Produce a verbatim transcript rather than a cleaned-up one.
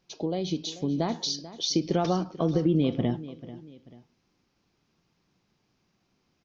Entre els col·legis fundats s'hi troba el de Vinebre.